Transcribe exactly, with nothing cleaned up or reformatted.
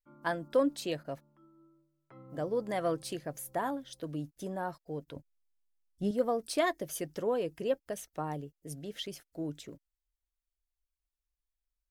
Антон Чехов. Голодная волчиха встала, чтобы идти на охоту. Ее волчата все трое крепко спали, сбившись в кучу.